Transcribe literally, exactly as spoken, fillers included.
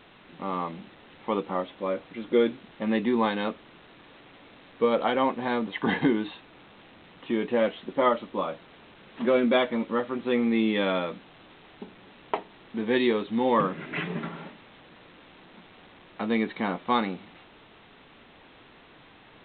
um, for the power supply, which is good, and they do line up. But I don't have the screws to attach to the power supply. Going back and referencing the uh, the videos more, I think it's kind of funny